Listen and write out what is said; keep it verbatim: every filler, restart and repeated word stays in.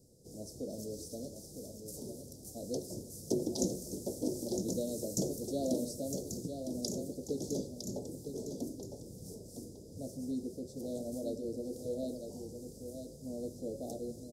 Let's put under your stomach. Let's put under your stomach. Like this. And do that. Like put the gel on your stomach. The gel on. Look at the picture. Look at the picture. And I can read the picture there. And then what I do is I look for her head. What I do is I look for her head. And I look for her body.